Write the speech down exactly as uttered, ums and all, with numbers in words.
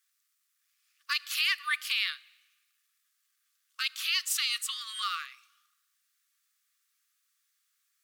I can't recant. I can't say it's all a lie.